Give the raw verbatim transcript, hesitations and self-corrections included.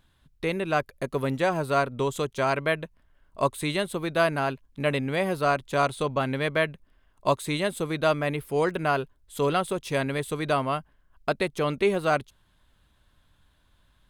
ਤਿੰਨ ਲੱਖ ਇਕਵੰਜਾ ਹਜ਼ਾਰ ਦੋ ਸੌ ਚਾਰ ਬੈੱਡ, ਆਕਸੀਜਨ ਸੁਵਿਧਾ ਨਾਲ ਨੜੀਨਵੇਂ ਹਜ਼ਾਰ ਚਾਰ ਸੌ ਬਨਵੇਂ ਬੈੱਡ, ਆਕਸੀਜਨ ਸੁਵਿਧਾ ਮੈਨੀਫੋਲਡ ਨਾਲ ਸੋਲਾਂ ਸੌ ਛਿਆਨਵੇਂ ਸੁਵਿਧਾਵਾਂ ਅਤੇ ਚੌਂਤੀ ਹਜ਼ਾਰ